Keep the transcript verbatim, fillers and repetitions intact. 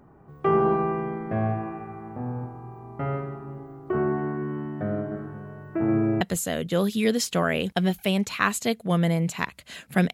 Episode, you'll hear the story of a fantastic woman in tech from